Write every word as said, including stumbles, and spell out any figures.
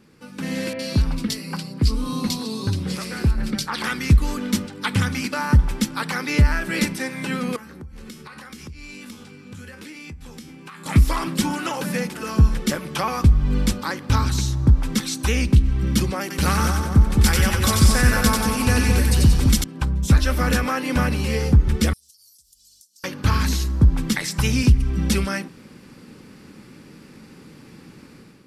I can be good, I can be bad, I can be everything you. I can be evil to the people. I conform to no fake love. Them talk, I pass, I stick to my plan. I am concerned about my inner liberty. Searching for the money, money, yeah. I pass, I stick to my